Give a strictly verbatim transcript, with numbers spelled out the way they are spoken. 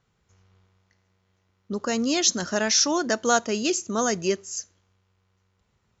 Ну конечно хорошо доплата есть молодец